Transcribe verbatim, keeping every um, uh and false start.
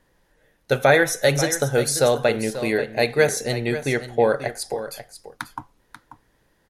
The virus exits the host cell by nuclear egress and nuclear pore export.